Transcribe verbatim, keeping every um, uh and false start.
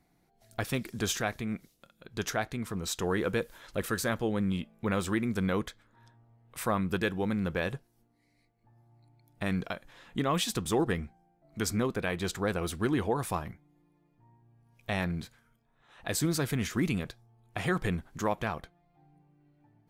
I think, distracting detracting from the story a bit. Like, for example, when you, when I was reading the note from the dead woman in the bed, and, I, you know, I was just absorbing this note that I just read that was really horrifying. And as soon as I finished reading it, a hairpin dropped out.